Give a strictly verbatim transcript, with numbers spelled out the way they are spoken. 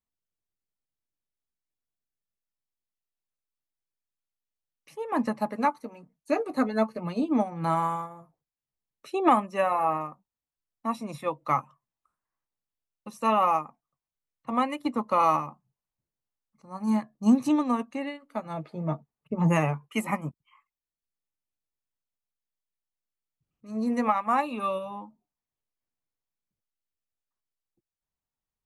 ピーマンじゃ食べなくてもいい全部食べなくてもいいもんな。ピーマンじゃあ、なしにしよっか。そしたら、玉ねぎとか、あと何や、人参も乗っけれるかな、ピーマン。ピーマンじゃないよ、ピザに。人参でも甘いよ。